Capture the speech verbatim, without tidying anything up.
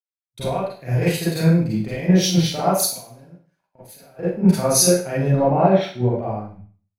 Dort errichteten die dänischen Staatsbahnen auf der alten Trasse eine Normalspurbahn.